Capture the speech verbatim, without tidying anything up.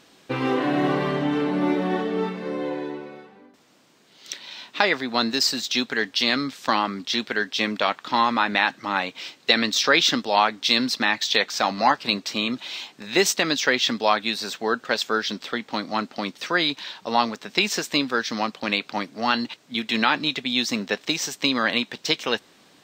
Hi everyone, this is Jupiter Jim from Jupiter Jim dot com. I'm at my demonstration blog, Jim's MaxGXL Marketing Team. This demonstration blog uses WordPress version three point one point three along with the Thesis theme version one point eight point one. You do not need to be using the Thesis theme or any particular